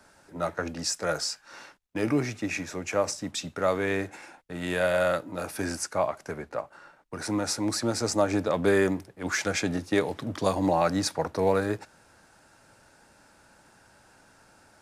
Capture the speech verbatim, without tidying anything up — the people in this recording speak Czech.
na každý stres. Nejdůležitější součástí přípravy je fyzická aktivita. Musíme se, musíme se snažit, aby už naše děti od útlého mládí sportovaly.